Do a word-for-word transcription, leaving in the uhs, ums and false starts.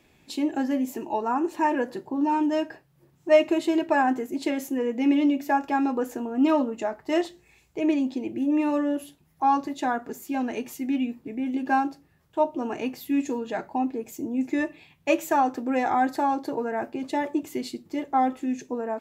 için özel isim olan ferratı kullandık. Ve köşeli parantez içerisinde de demirin yükseltgenme basamağı ne olacaktır? Demirinkini bilmiyoruz. altı çarpı siyano eksi bir yüklü bir ligand. Toplamı eksi üç olacak kompleksin yükü. Eksi altı buraya artı altı olarak geçer. X eşittir artı üç olarak